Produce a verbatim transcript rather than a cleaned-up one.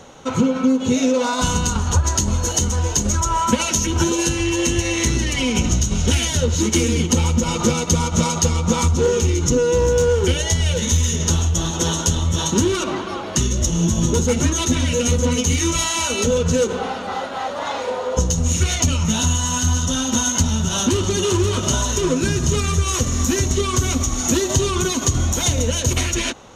Pundukiwa Nasibiri Nasibiri Papa Papa Papa Papa Você viu a vida da Pundukiwa Outro Sema Look at you Let's go Let's go Let's go Hey, hey